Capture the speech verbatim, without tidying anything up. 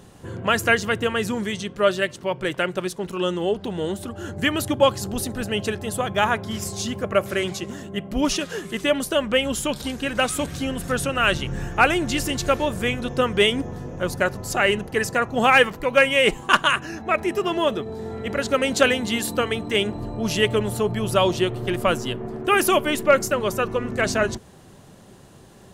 Mais tarde vai ter mais um vídeo de Project Power Playtime, talvez controlando outro monstro. Vimos que o Box Buu simplesmente ele tem sua garra que estica pra frente e puxa. E temos também o soquinho que ele dá soquinho nos personagens. Além disso, a gente acabou vendo também... Aí os caras tudo saindo porque eles ficaram com raiva, porque eu ganhei. Matei todo mundo. E praticamente além disso também tem o G, que eu não soube usar o G, o que, que ele fazia. Então esse é o vídeo, espero que vocês tenham gostado. Como que acharam de...